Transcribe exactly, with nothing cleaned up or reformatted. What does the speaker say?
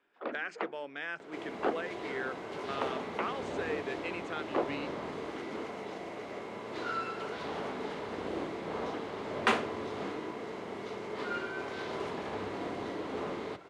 basketball math we can play here. Um, I'll say that anytime you beat